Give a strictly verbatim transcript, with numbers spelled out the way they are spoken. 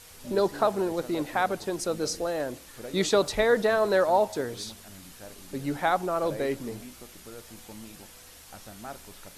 no covenant with the inhabitants of this land. You shall tear down their altars, but you have not obeyed me.